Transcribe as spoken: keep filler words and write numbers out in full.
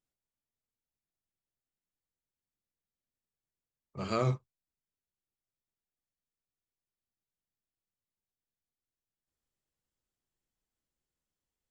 اها.